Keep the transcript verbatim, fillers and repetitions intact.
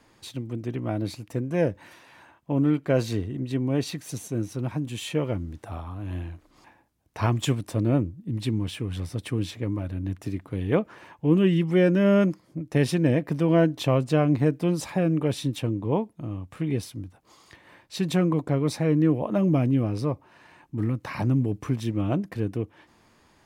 하시는 분들이 많으실 텐데 오늘까지 임진모의 식스센스는 한 주 쉬어갑니다. 예. 다음 주부터는 임진모 씨 오셔서 좋은 시간 마련해 드릴 거예요. 오늘 이 부에는 대신에 그동안 저장해둔 사연과 신청곡 어, 풀겠습니다. 신청곡하고 사연이 워낙 많이 와서 물론 다는 못 풀지만 그래도